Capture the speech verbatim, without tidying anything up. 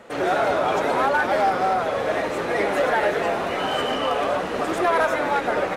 చూసినవారా cinema